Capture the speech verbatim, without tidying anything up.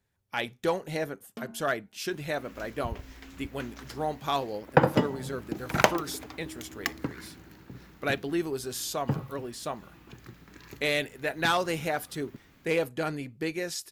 I don't have it. I'm sorry, I should have it, but I don't. The, when Jerome Powell and the Federal Reserve did their first interest rate increase, but I believe it was this summer, early summer, and that now they have to. They have done the biggest